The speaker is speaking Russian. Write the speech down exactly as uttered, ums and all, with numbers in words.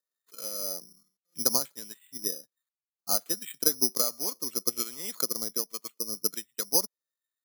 э, домашнее насилие. А следующий трек был про аборт, уже по Journey, в котором я пел про то, что надо запретить аборт.